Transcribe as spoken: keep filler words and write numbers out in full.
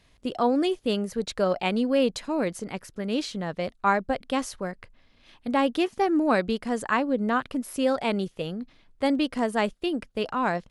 The only things which go any way towards an explanation of it are but guesswork, and I give them more because I would not conceal anything than because I think they are of